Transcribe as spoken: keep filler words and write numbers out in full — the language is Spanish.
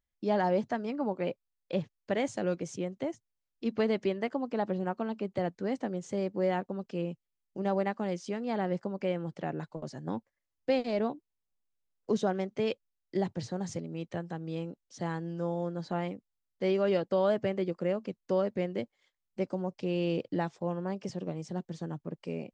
y a la vez también como que expresa lo que sientes y pues depende como que la persona con la que interactúes también se puede dar como que una buena conexión y a la vez como que demostrar las cosas, ¿no? Pero usualmente las personas se limitan también, o sea, no, no saben, te digo yo, todo depende, yo creo que todo depende de como que la forma en que se organizan las personas, porque